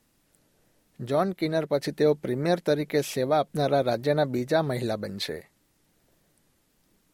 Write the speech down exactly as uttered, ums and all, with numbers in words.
John કિનર પછી તેઓ premier તરીકે સેવા આપનારા રાજ્યના બીજા મહિલા બનશે.